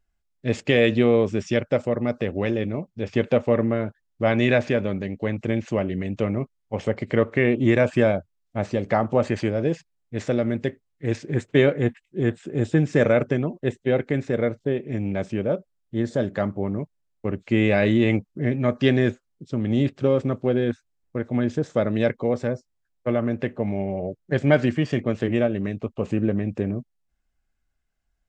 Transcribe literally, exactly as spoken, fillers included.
Es que ellos de cierta forma te huelen, ¿no? De cierta forma van a ir hacia donde encuentren su alimento, ¿no? O sea que creo que ir hacia, hacia el campo, hacia ciudades, es solamente, es, es peor, es, es, es encerrarte, ¿no? Es peor que encerrarse en la ciudad, irse al campo, ¿no? Porque ahí en- eh, no tienes suministros, no puedes, porque como dices, farmear cosas, solamente como es más difícil conseguir alimentos posiblemente, ¿no?